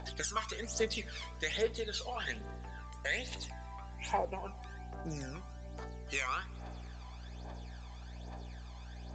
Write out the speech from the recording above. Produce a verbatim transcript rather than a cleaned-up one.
Das macht der instinktiv. Der hält dir das Ohr hin. Echt? Schau mal. Mhm. Ja.